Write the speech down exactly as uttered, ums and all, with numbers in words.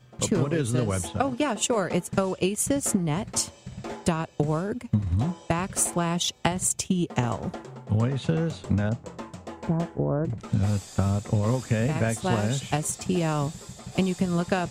Two what Oasis. Is the website? Oh, yeah, sure. It's oasisnet dot org mm-hmm. backslash S T L. oasisnet dot org. Uh, dot org. Okay, backslash, backslash S T L. And you can look up